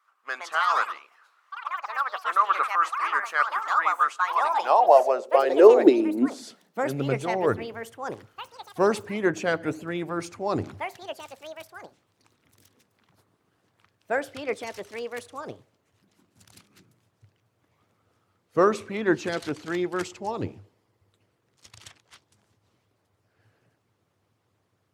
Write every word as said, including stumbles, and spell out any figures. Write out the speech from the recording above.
mentality. Turn over to First Peter chapter three, verse twenty. Noah was by no means in the majority. First Peter chapter three, verse twenty. First Peter chapter three, verse twenty. First Peter chapter three, verse twenty. First Peter chapter three, verse twenty.